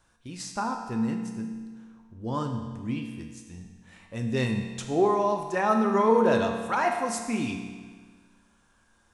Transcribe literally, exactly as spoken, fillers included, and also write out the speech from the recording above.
He stopped an instant, one brief instant, and then tore off down the road at a frightful speed.